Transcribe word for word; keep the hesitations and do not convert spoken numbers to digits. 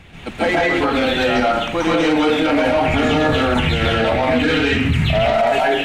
The paper that they uh, put in with them to help preserve their, their longevity. Uh, I